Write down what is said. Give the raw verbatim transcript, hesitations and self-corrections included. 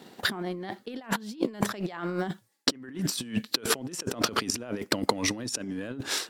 Après, on a élargi notre gamme. Kimberly, tu as fondé cette entreprise-là avec ton conjoint Samuel.